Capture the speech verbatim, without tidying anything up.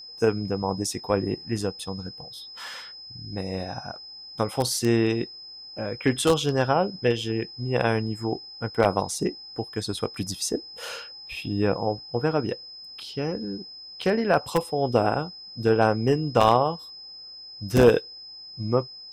de me demander c'est quoi les, les options de réponse. Mais euh, dans le fond, c'est euh, culture générale, mais j'ai mis à un niveau un peu avancé pour que ce soit plus difficile. Puis euh, on, on verra bien. Quelle, quelle est la profondeur de la mine d'or de Mop